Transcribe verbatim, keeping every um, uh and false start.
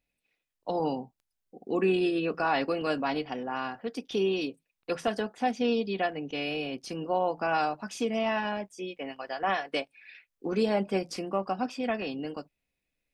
어, 우리가 알고 있는 건 많이 달라. 솔직히 역사적 사실이라는 게 증거가 확실해야지 되는 거잖아. 근데 우리한테 증거가 확실하게 있는